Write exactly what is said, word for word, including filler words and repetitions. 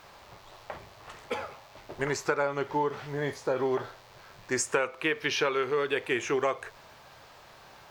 Miniszterelnök úr, miniszter úr, tisztelt képviselő, hölgyek és urak!